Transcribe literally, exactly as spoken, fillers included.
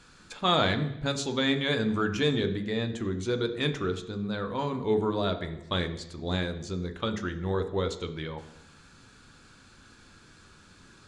time, Pennsylvania and Virginia began to exhibit interest in their own overlapping claims to lands in the country northwest of the Ohio.